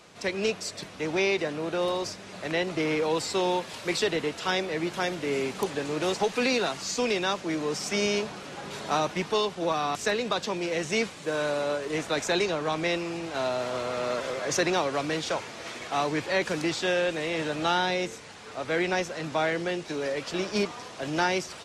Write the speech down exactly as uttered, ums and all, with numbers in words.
Techniques, they weigh their noodles and then they also make sure that they time every time they cook the noodles. Hopefully, la, soon enough, we will see uh, people who are selling bak chor mee as if the, it's like selling a ramen, uh, setting up a ramen shop uh, with air condition, and it's a nice, a very nice environment to actually eat a nice